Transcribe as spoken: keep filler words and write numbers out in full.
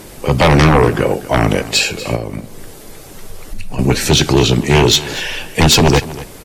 about an hour ago on it, um, on what physicalism is, and some of the